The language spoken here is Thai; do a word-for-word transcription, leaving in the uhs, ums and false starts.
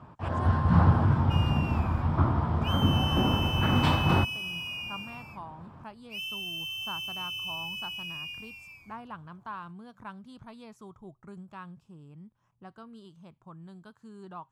เป็นพระแม่ของพระเยซูศาสดาของศาสนาคริสต์ได้หลั่งน้ำตาเมื่อครั้งที่พระเยซูถูกตรึงกางเขนแล้วก็มีอีกเหตุผลหนึ่งก็คือดอก